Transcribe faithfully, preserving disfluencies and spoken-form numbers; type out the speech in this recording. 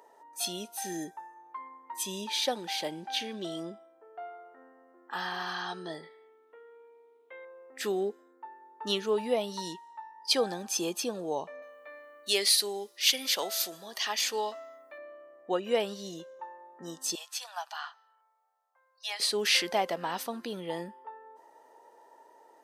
及子及圣神之名，阿们。主，你若愿意，就能洁净我。耶稣伸手抚摸他说，我愿意，你洁净了吧。耶稣时代的麻风病人